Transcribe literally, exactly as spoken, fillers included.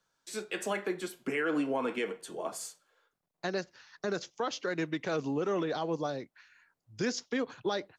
It's, just, it's like they just barely want to give it to us. And it's, and it's frustrating because literally I was like, this feel like